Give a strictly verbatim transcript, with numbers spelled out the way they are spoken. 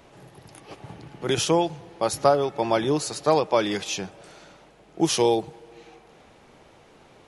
Пришел, поставил, помолился, стало полегче. Ушел.